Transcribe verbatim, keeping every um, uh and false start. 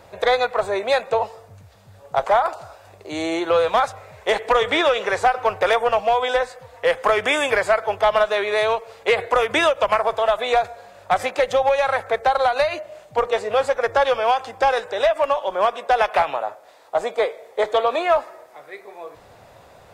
Entré en el procedimiento acá y lo demás. Es prohibido ingresar con teléfonos móviles, es prohibido ingresar con cámaras de video, es prohibido tomar fotografías. Así que yo voy a respetar la ley, porque si no el secretario me va a quitar el teléfono o me va a quitar la cámara. Así que esto es lo mío. Así como...